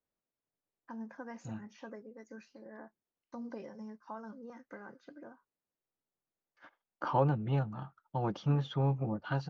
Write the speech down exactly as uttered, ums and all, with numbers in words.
他们特别喜欢嗯，吃的一个就是东北的那个烤冷面，不知道你知不知道？烤冷面啊，哦，我听嗯。说过，它是